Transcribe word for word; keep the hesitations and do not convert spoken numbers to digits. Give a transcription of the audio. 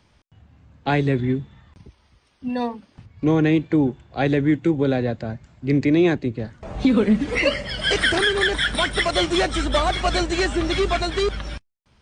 I love you. No no नहीं to, I love you to बोला जाता है। गिनती नहीं आती क्या? एकदम इन्होंने वक्त बदल दिया, जज्बात बदल दिए, जिंदगी बदल दी।